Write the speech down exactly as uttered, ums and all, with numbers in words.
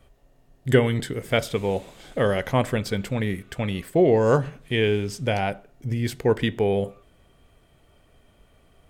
going to a festival or a conference in twenty twenty-four is that these poor people